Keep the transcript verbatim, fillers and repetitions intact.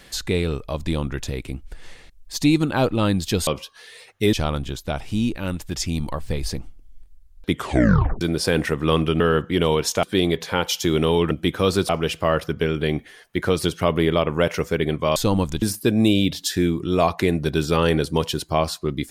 scale of the undertaking. Stephen outlines just the challenges that he and the team are facing. Because in the centre of London, or, you know, it's being attached to an old, because it's an established part of the building, because there's probably a lot of retrofitting involved. Some of the is the need to lock in the design as much as possible before